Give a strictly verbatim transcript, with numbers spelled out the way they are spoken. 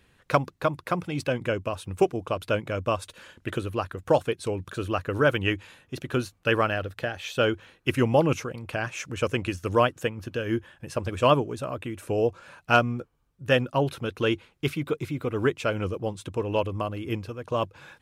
Com- com- companies don't go bust and football clubs don't go bust because of lack of profits or because of lack of revenue. It's because they run out of cash. So if you're monitoring cash, which I think is the right thing to do, and it's something which I've always argued for, um, then ultimately, if you've got if you've got a rich owner that wants to put a lot of money into the club,